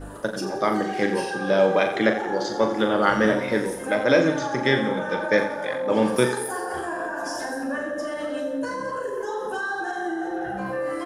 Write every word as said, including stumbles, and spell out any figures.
لك المطاعم الحلوة كلها وبأكلك الوصفات اللي أنا بعملها الحلوة كلها، فلازم تفتكرني وأنت بتاكل، يعني ده منطقي.